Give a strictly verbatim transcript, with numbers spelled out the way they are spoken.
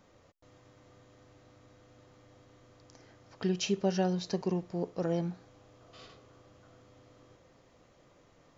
включи пожалуйста группу рем